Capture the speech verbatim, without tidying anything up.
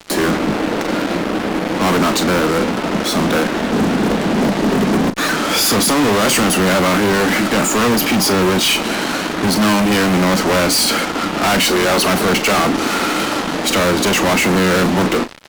to. Probably not today, but someday. So some of the restaurants we have out here, we've got Fro's Pizza, which is known here in the Northwest. Actually, that was my first job. Started as a dishwasher there, worked at